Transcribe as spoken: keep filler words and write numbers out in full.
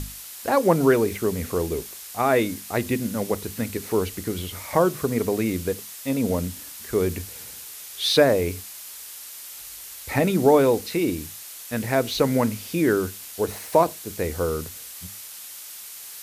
That one really threw me for a loop. I I didn't know what to think at first because it was hard for me to believe that anyone could say pennyroyal tea and have someone hear or thought that they heard